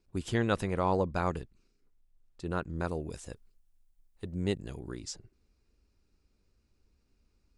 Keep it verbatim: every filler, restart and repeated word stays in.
We care nothing at all about it. Do not meddle with it. Admit no reason.